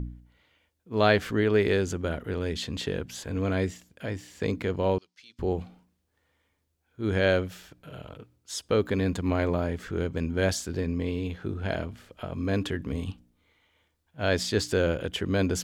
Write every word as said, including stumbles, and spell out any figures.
life really is about relationships. And when I th- I think of all the people who have uh, spoken into my life, who have invested in me, who have uh, mentored me, uh, it's just a, a tremendous